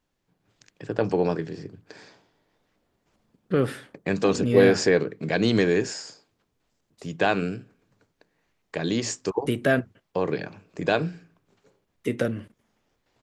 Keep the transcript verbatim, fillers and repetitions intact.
Esta está un poco más difícil. Uf, Entonces ni puede idea. ser Ganímedes, Titán, Calisto Titán, o Rea. ¿Titán? Titán.